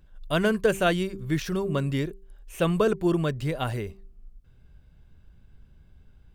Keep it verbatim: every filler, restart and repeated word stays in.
अनंतसायी विष्णू मंदिर संबलपूरमध्ये आहे.